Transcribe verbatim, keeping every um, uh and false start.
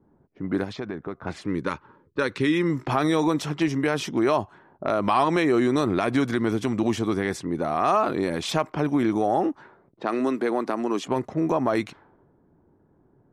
준비를 하셔야 될 것 같습니다. 자, 개인 방역은 철저히 준비하시고요. 아, 마음의 여유는 라디오 들으면서 좀 놓으셔도 되겠습니다. 예, 샵 팔구일공, 장문 백 원, 단문 오십 원, 콩과 마이크.